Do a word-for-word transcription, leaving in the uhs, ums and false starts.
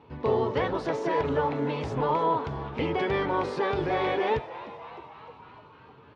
Podemos hacer lo mismo y tenemos el derecho.